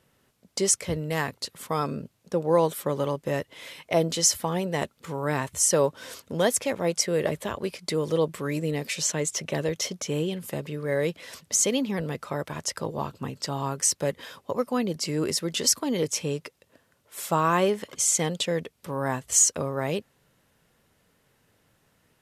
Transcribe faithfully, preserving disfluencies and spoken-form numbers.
disconnect from the world for a little bit and just find that breath. So let's get right to it. I thought we could do a little breathing exercise together today in February. I'm sitting here in my car about to go walk my dogs, but what we're going to do is we're just going to take five centered breaths, all right?